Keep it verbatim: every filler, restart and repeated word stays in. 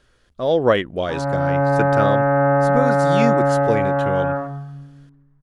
"All right, wise guy," said Tom. "Suppose you explain it to him."